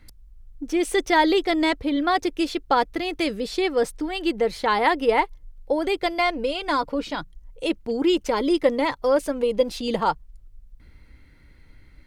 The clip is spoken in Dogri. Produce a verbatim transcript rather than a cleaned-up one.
जिस चाल्ली कन्नै फिल्मा च किश पात्रें ते विशे वस्तुएं गी दर्शाया गेआ ऐ, ओह्दे कन्नै में नाखुश आं। एह् पूरी चाल्ली कन्नै असंवेदनशील हा।